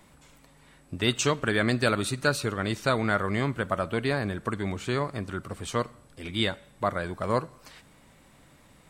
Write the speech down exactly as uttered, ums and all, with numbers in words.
De hecho, previamente a la visita se organiza una reunión preparatoria en el propio museo entre el profesor, el guía barra educador,